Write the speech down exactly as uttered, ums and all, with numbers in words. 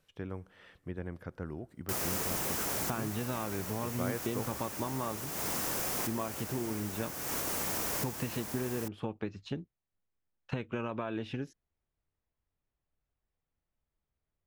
mit einem Katalog über den Bence de abi bu arada benim kapatmam lazım. Bir markete uğrayacağım. Çok teşekkür ederim sohbet için. Tekrar haberleşiriz.